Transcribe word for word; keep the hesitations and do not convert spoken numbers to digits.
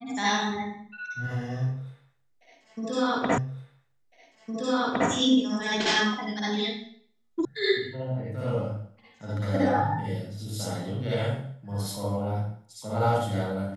Hmm, itu apa itu apa sih gitu nggak ada ke depannya. ya itu agak apa ya susah juga mau sekolah sekolah harus jalan